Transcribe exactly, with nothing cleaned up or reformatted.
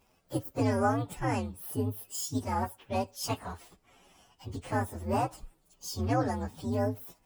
It's been a long time since she last read Chekhov, and because of that, she no longer feels